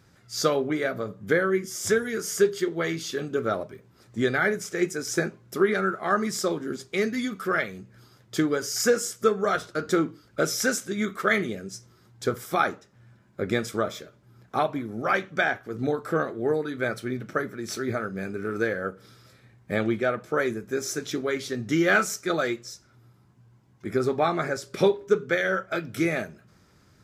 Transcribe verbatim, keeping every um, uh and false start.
So we have a very serious situation developing. The United States has sent three hundred Army soldiers into Ukraine to assist the Rus- uh, to assist the Ukrainians to fight against Russia. I'll be right back with more current world events. We need to pray for these three hundred men that are there. And we got to pray that this situation de-escalates, because Obama has poked the bear again.